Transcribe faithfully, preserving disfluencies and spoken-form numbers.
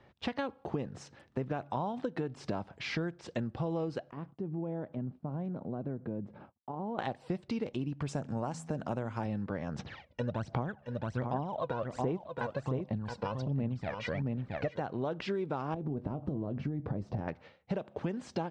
Check out Quince. They've got all the good stuff, shirts and polos, activewear, and fine leather goods, all at fifty to eighty percent less than other high-end brands. And the best part, and the best they're part, all about they're safe, all about ethical, safe and responsible manufacturing. manufacturing. Get that luxury vibe without the luxury price tag. Hit up quince dot